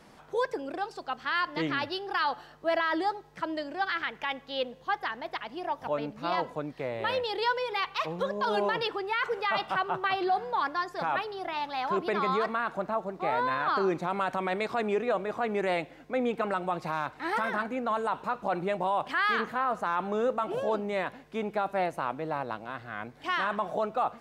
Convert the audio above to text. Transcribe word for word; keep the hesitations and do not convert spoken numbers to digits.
พูดถึงเรื่องสุขภาพนะคะยิ่งเราเวลาเรื่องคำนึงเรื่องอาหารการกินพ่อจ๋าแม่จ๋าที่เรากลับไปเยี่ยมคนแก่ไม่มีเรี่ยวไม่มีแรงเอ๊ะเพิ่งตื่นมาดิคุณย่าคุณยายทำไมล้มหมอนนอนเสื่อมไม่มีแรงแล้วคือเป็นกันเยอะมากคนเฒ่าคนแก่นะตื่นเช้ามาทำไมไม่ค่อยมีเรี่ยวไม่ค่อยมีแรงไม่มีกำลังวังชาทั้งทั้งที่นอนหลับพักผ่อนเพียงพอกินข้าวสามมื้อบางคนเนี่ยกินกาแฟสามเวลาหลังอาหารนะบางคนก็